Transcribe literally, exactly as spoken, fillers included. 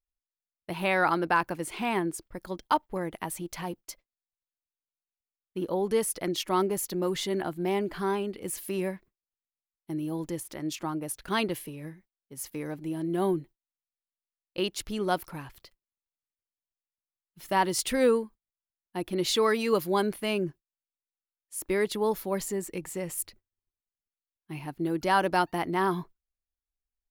The hair on the back of his hands prickled upward as he typed. The oldest and strongest emotion of mankind is fear, and the oldest and strongest kind of fear is fear of the unknown. H P Lovecraft. If that is true, I can assure you of one thing. Spiritual forces exist. I have no doubt about that now.